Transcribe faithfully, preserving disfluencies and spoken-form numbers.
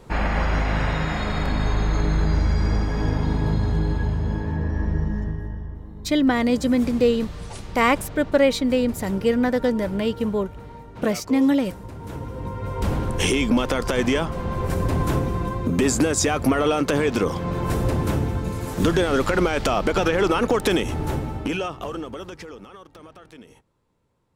മാനേജ്മെന്റിന്റെയും tax പ്രിപ്പറേഷന്റെയും സങ്കീർണതകൾ നിർണ്ണയിക്കുമ്പോൾ പ്രശ്നങ്ങളെ ಹೀಗ್ ಮಾತಾಡ್ತಾ ಇದೀಯಾ? ಬಿಸ್ನೆಸ್ ಯಾಕೆ ಮಾಡಲ್ಲ ಅಂತ ಹೇಳಿದ್ರು. ದುಡ್ಡೇನಾದ್ರೂ ಕಡಿಮೆ ಆಯ್ತಾ? ಬೇಕಾದ್ರೆ ಹೇಳು, ನಾನು ಕೊಡ್ತೀನಿ. ಇಲ್ಲ ಅವ್ರನ್ನ ಬರೋದಕ್ಕೆ ಹೇಳು, ನಾನು ಅವ್ರ ಹತ್ರ ಮಾತಾಡ್ತೀನಿ.